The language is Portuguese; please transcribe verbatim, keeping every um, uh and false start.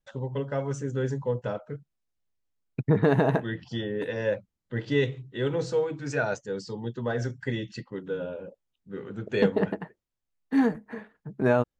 Acho que eu vou colocar vocês dois em contato, porque é, porque eu não sou o entusiasta, eu sou muito mais o crítico da, do, do tema. Não.